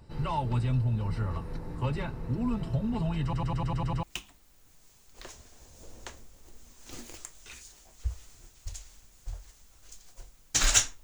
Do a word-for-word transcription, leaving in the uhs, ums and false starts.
绕过监控就是了。可见，无论同不同意装装装装装装装。